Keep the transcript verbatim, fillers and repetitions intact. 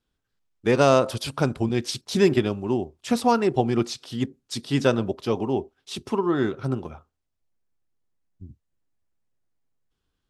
내가 저축한 돈을 지키는 개념으로 최소한의 범위로 지키, 지키자는 목적으로 십 퍼센트를 하는 거야. 음.